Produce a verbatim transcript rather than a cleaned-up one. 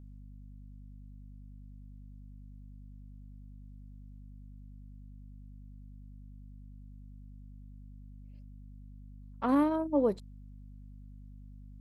啊，我